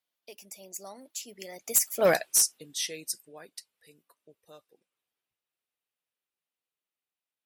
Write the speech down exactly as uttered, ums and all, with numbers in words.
It contains long, tubular disc florets in shades of white, pink or purple.